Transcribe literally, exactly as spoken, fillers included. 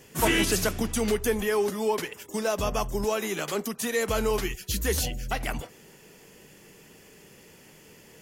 Fakesha kuti mutende uruobe kula baba kulwalira bantu tire banobe chitechi ajambo